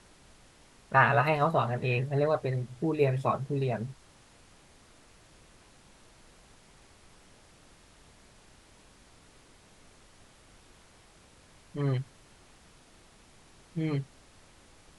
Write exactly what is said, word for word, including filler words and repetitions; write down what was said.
อ่าแล้วให้เขาสอนกันเองเขาเรียกว่าเป็นผู้เรียนสอนผู้เรียนอืมอืม